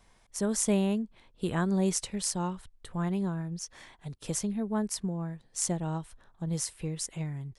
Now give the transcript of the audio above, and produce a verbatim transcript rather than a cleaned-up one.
So saying, he unlaced her soft, twining arms, and kissing her once more, set off on his fierce errand.